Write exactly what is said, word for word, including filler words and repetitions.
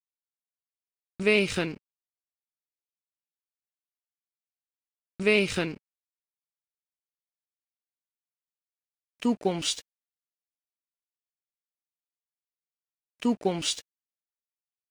wegen wegen toekomst toekomst